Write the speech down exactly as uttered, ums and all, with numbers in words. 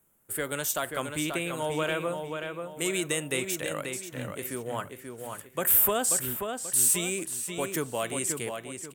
If you're gonna start competing, competing or whatever, or whatever maybe then take steroids, steroids if you want. If you want. But first, but first see, see what your body is capable.